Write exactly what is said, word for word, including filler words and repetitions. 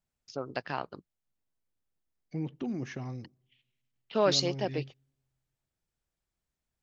zorunda kaldım. Unuttun mu şu an Çoğu şey tabii piyanoyu? ki